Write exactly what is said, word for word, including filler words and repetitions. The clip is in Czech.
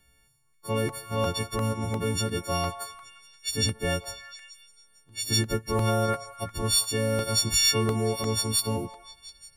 Kolik těch pohledů mohlo být řady tak? čtyři pět. čtyři pět proher a prostě já jsem přišel domů a byl jsem z toho